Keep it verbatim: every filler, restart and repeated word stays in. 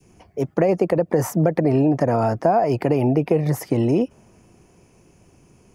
ఎప్పుడైతే ఇక్కడ press button వెళ్ళిన తర్వాత ఇక్కడ ఇండికేటర్స్కి వెళ్ళి